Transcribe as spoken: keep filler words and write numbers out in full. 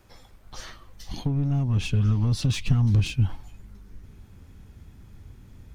خوبی نباشه، لباسش کم باشه.